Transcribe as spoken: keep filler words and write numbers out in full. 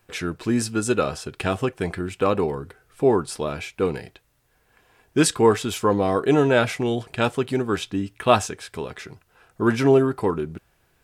please visit us at catholicthinkers.org forward slash donate. This course is from our International Catholic University Classics Collection, originally recorded